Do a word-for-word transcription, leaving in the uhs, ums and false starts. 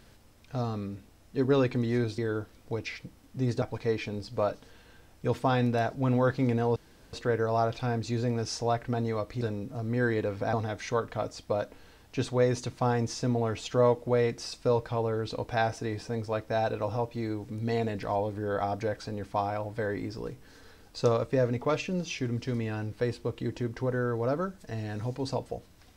Um, it really can be used here, which these applications, but you'll find that when working in Illustrator, a lot of times using this select menu up here and a myriad of, I don't have shortcuts, but just ways to find similar stroke weights, fill colors, opacities, things like that. It'll help you manage all of your objects in your file very easily. So if you have any questions, shoot them to me on Facebook, YouTube, Twitter, whatever, and hope it was helpful.